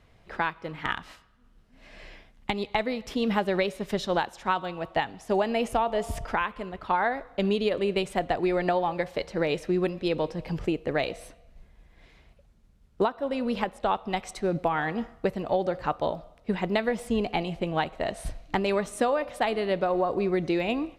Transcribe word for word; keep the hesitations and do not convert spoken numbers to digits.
cracked in half. And every team has a race official that's traveling with them. So when they saw this crack in the car, immediately they said that we were no longer fit to race. We wouldn't be able to complete the race. Luckily, we had stopped next to a barn with an older couple who had never seen anything like this. And they were so excited about what we were doing